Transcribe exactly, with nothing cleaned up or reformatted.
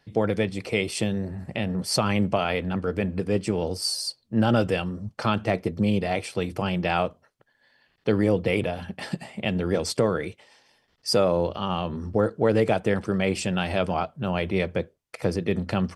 Board of Education and signed by a number of individuals. None of them contacted me to actually find out the real data and the real story. So um, where, where they got their information, I have no idea, but because it didn't come